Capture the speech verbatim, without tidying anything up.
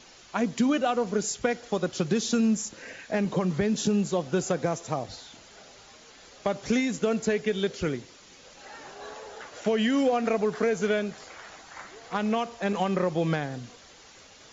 I do it out of respect for the traditions and conventions of this august house. But please don't take it literally. For you, Honorable President, are not an honorable man.